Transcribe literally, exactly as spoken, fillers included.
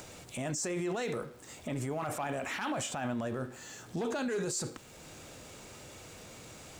and save you labor. And if you want to find out how much time and labor, look under the support